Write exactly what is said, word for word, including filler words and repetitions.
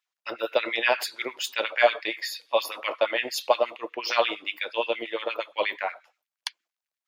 En determinats grups terapèutics, els departaments poden proposar l'indicador de millora de qualitat.